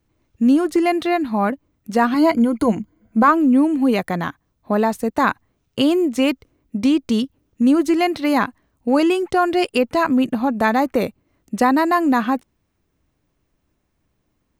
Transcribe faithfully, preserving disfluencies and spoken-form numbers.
New Zealand ᱨᱮᱱ ᱦᱚᱲ, ᱡᱟᱦᱟᱸᱭᱟᱜ ᱧᱩᱛᱩᱢ ᱵᱟᱝ ᱧᱩᱢ ᱦᱩᱭ ᱟᱠᱟᱱᱟ, ᱦᱚᱞᱟ ᱥᱮᱛᱟᱜ ᱮᱱ ᱡᱮᱰ ᱰᱤ ᱴᱤ ᱱᱤᱭᱩᱡᱤᱞᱮᱱᱰ ᱨᱮᱭᱟᱜ ᱳᱭᱮᱞᱤᱝᱴᱚᱱ ᱨᱮ ᱮᱴᱟᱜ ᱢᱤᱫᱦᱚᱲ ᱫᱟᱨᱟᱭ ᱛᱮ ᱡᱟᱱᱟᱱᱟᱝ ᱱᱟᱦᱟᱪᱟᱨ